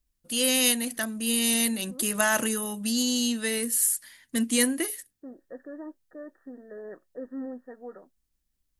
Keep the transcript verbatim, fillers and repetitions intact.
tienes también, en Ujú. qué barrio vives, ¿me entiendes? Sí, es que dicen que Chile es muy seguro.